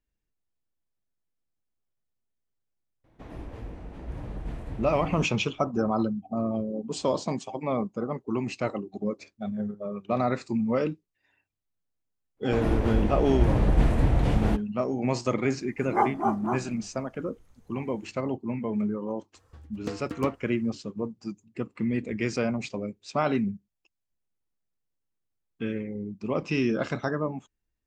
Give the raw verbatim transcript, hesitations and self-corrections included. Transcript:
لا هو احنا مش هنشيل حد يا معلم. آه، بص هو اصلا صحابنا تقريبا كلهم اشتغلوا دلوقتي يعني. اللي انا عرفته من وائل، آه، لقوا يعني لقوا مصدر رزق كده غريب نزل من السما كده. كلهم بقوا بيشتغلوا وكلهم بقوا مليارات. بالذات الواد كريم يس، الواد جاب كمية أجهزة يعني مش طبيعية. بس ما علينا. آه، دلوقتي آخر حاجة بقى